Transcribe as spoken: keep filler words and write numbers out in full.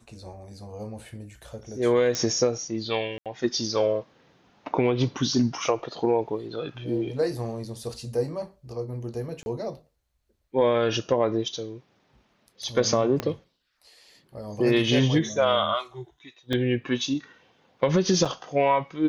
qu'ils ont, ils ont vraiment fumé du crack Et là-dessus. ouais, c'est ça. C'est, ils ont, en fait, ils ont, comment on dit, poussé le bouchon un peu trop loin, quoi. Ils auraient Mais pu. là, ils ont, ils ont sorti Daima, Dragon Ball Daima, tu regardes? Ouais, j'ai pas radé, je t'avoue. Je sais pas Ouais, si ça moi non radé, plus. toi. Ouais, en vrai de Et j'ai vrai, juste moi, vu il que c'est un, m'a. un Goku qui était devenu petit. En fait, ça reprend un peu